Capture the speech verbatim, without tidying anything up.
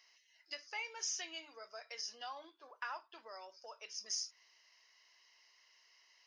The famous Singing River is known throughout the world for its mysterious